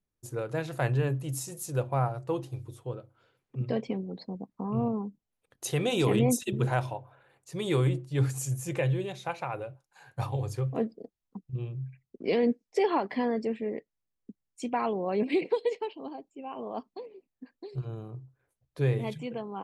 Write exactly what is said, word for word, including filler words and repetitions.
记得，但是反正第七季的话都挺不错的。都嗯挺不错的嗯，哦。前面有前一季不面几太好，前面有一有几季感觉有点傻傻的，然后我就我嗯嗯最好看的就是基巴罗，有一个叫什么基巴罗，嗯，对，你还就是记得吗？